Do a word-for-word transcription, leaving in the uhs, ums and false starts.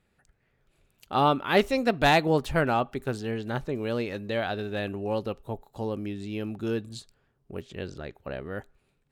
Um, I think the bag will turn up because there's nothing really in there other than World of Coca-Cola Museum goods, which is like whatever.